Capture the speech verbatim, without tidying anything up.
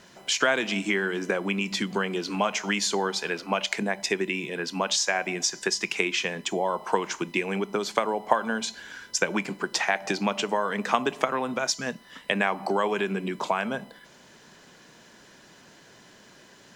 strategy here is that we need to bring as much resource and as much connectivity and as much savvy and sophistication to our approach with dealing with those federal partners so that we can protect as much of our incumbent federal investment and now grow it in the new climate.